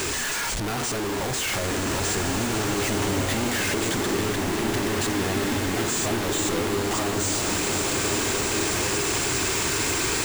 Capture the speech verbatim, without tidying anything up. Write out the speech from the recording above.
Nach seinem Ausscheiden aus der niederländischen Politik stiftete er den internationalen Max-Van-der-Stoel-Preis